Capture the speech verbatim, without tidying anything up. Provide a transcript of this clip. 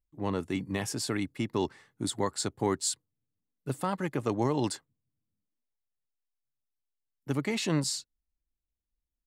one of the necessary people whose work supports the fabric of the world. The vocations